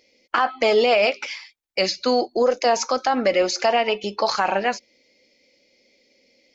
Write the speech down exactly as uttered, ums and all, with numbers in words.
Applek ez du urte askotan bere euskararekiko jarreraz aldatu.